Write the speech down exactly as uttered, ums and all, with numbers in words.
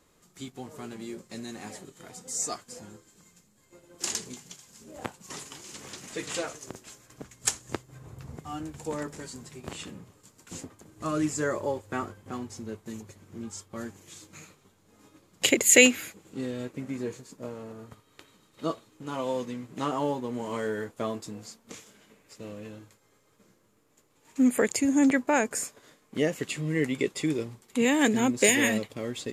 people in front of you and then ask for the price. It sucks. You know? Check this out. Encore presentation. Oh, these are all fountain fountains, I think. I mean, sparks. Kid safe. Yeah, I think these are just, uh... No, not all of them. Not all of them are fountains. So, yeah. For two hundred bucks. Yeah, for two hundred you get two, though. Yeah, and not bad. Is, uh, power safe.